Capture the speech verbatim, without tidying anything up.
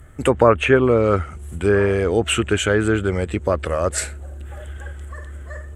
O parcelă de opt sute șaizeci de metri pătrați